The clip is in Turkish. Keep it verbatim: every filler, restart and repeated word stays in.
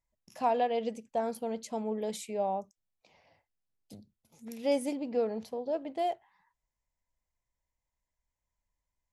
Karlar eridikten sonra çamurlaşıyor. Rezil bir görüntü oluyor. Bir de